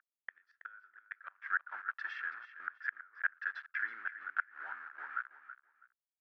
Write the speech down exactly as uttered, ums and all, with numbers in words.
In its third Olympic archery competition, Mexico entered three men and one woman.